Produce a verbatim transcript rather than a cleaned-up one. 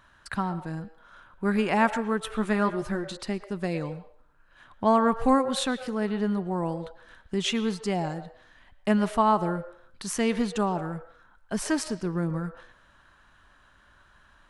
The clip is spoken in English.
convent, where he afterwards prevailed with her to take the veil. While a report was circulated in the world that she was dead, and the father, to save his daughter, assisted the rumor,